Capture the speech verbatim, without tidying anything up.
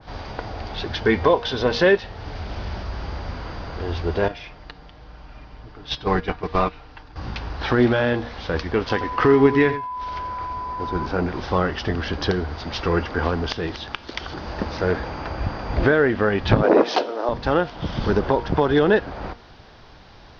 Six-speed box, as I said. There's the dash. We've got storage up above. Three-man, so if you've got to take a crew with you, comes with its own little fire extinguisher too, and some storage behind the seats. So, very, very tidy seven and a half tonner with a box body on it.